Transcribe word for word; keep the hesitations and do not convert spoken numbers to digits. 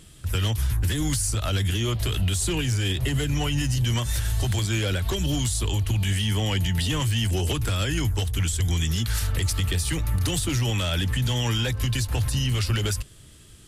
Talent Véous à la griotte de Cerizay. Événement inédit demain proposé à la Combrousse autour du vivant et du bien vivre au Retail, aux portes de Second-Denis. Explication dans ce journal. Et puis dans l'actualité sportive, Cholet Basket.